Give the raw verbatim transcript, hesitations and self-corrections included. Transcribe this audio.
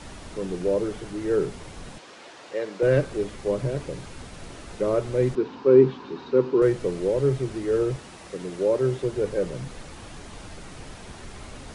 from the waters of the earth. And that is what happened. God made the space to separate the waters of the earth from the waters of the heavens.